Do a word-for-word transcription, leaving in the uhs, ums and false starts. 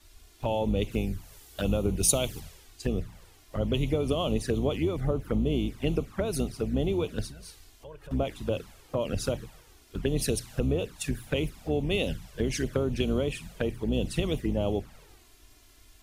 Paul making another disciple, Timothy. All right, but he goes on. He says, what you have heard from me in the presence of many witnesses. I want to come back to that thought in a second. But then he says, commit to faithful men. There's your third generation, faithful men. Timothy now will